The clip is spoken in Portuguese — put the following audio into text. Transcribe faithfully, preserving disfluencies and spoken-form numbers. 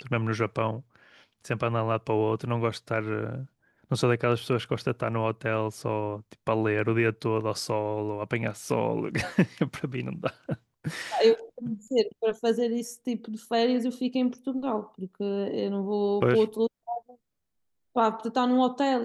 mesmo no Japão, sempre andar de um lado para o outro, não gosto de estar, uh, não sou daquelas pessoas que gostam de estar no hotel só tipo a ler o dia todo ao sol ou a apanhar sol, para mim não dá. Ah, Eu costumo dizer, para fazer esse tipo de férias, eu fico em Portugal, porque eu não vou para Pois, outro lugar, pá, para estar num hotel